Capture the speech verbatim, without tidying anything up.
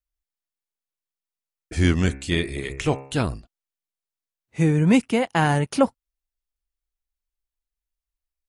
Hur mycket är klockan? Hur mycket är klockan?